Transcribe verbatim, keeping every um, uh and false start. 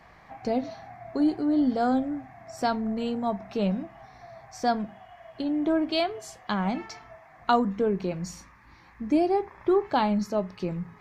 we will learn some name of game, some indoor games and outdoor games. There are two kinds of game,